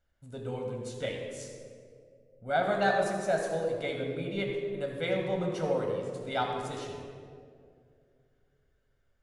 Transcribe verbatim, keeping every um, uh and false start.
of the northern states. Wherever that was successful, it gave immediate and available majorities to the opposition.